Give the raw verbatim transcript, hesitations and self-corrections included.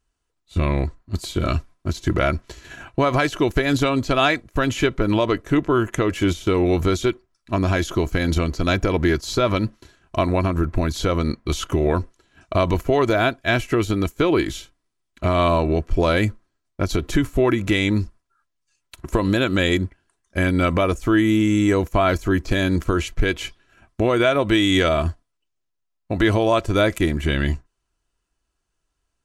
So that's uh, that's too bad. We'll have high school fan zone tonight. Friendship and Lubbock Cooper coaches uh, will visit on the high school fan zone tonight. That'll be at seven on one hundred point seven The Score. Uh, before that, Astros and the Phillies uh, will play. That's a two forty game from Minute Maid, and about a three oh five, three ten first pitch. Boy, that'll be uh, won't be a whole lot to that game, Jamie.